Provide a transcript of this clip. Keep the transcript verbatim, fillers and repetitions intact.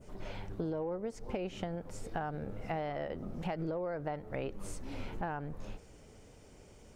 Lower risk patients um, uh, had lower event rates. Um,